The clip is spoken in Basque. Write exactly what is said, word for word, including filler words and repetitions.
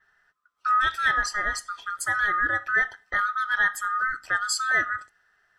Energia mesedez, jeltzale eguerratiak egin bideratzen du tradizioa eguerdi.